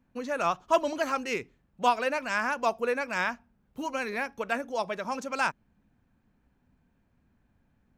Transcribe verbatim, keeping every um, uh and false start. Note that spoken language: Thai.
ไม่ใช่เหรอห้องมึงมึงก็ทำดิบอกเลยนักหนาฮะบอกกูเลยนักหนาพูดมาอย่างนี้กดดันให้กูออกไปจากห้องใช่ปะล่ะ